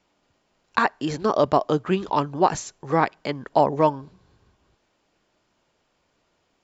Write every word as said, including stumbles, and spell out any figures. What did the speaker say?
Art is not about agreeing on what's right and or wrong